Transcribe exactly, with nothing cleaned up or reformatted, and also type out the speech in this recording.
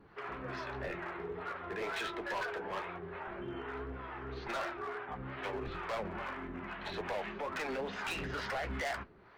Listen, man, it ain't just about the money. It's not. Know what it's about? It's about fucking those skeezers like that.